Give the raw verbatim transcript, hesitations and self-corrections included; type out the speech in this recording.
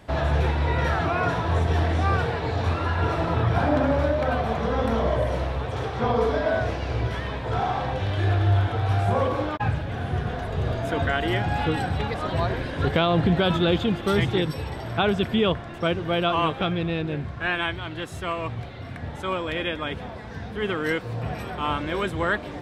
So proud of you. So, can you get some water? So Callum, congratulations first. And how does it feel? Right, right out, oh, you know, coming in and. Man, I'm, I'm just so, so elated. Like through the roof. Um, it was work.